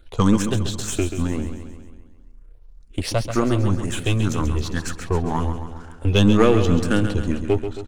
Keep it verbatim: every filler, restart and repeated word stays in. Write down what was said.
Coincidence to suit me. He sat drumming with his fingers on his desk for a while, and then rose and turned to his books.